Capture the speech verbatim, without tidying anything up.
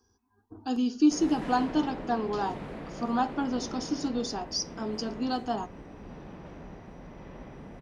Edifici de planta rectangular, format per dos cossos adossats, amb jardí lateral.